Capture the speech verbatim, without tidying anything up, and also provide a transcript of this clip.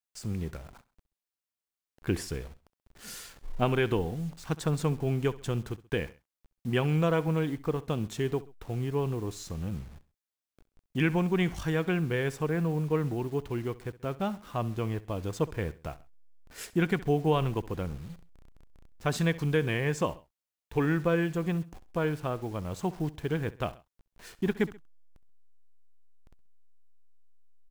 글쎄요, 아무래도 사천성 공격 전투 때 명나라군을 이끌었던 제독 동일원으로서는 일본군이 화약을 매설해 놓은 걸 모르고 돌격했다가 함정에 빠져서 패했다, 이렇게 보고하는 것보다는 자신의 군대 내에서 돌발적인 폭발 사고가 나서 후퇴를 했다, 이렇게